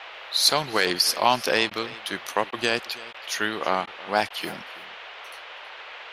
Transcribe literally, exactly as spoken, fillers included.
Sound waves aren't able to propagate through a vacuum.